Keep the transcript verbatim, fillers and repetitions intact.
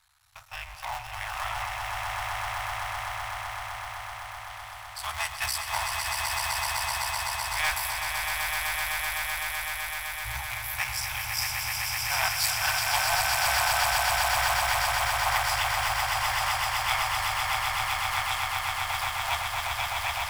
the things all the way around. So it made discipline with moving faces. That's that's what